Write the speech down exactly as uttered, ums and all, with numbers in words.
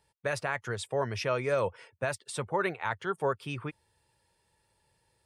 Best Actress for Michelle Yeoh. Best Supporting Actor for Ke Huy